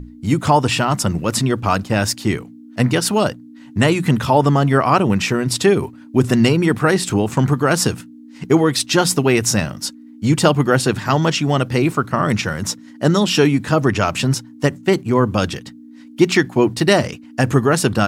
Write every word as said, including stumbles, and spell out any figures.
You call the shots on what's in your podcast queue. And guess what? Now you can call them on your auto insurance too with the Name Your Price tool from Progressive. It works just the way it sounds. You tell Progressive how much you want to pay for car insurance, and they'll show you coverage options that fit your budget. Get your quote today at progressive dot